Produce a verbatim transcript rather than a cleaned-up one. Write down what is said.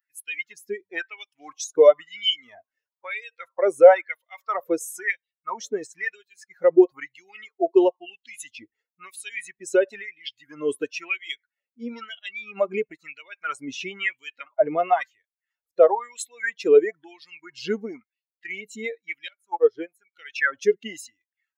представительстве этого творческого объединения, поэтов, прозаиков, авторов эссе, научно-исследовательских работ в регионе около полутысячи, но в Союзе писателей лишь девяносто человек. Именно они и могли претендовать на размещение в этом альманахе. Второе условие – человек должен быть живым. Третье – являться уроженцем Карачаево-Черкесии.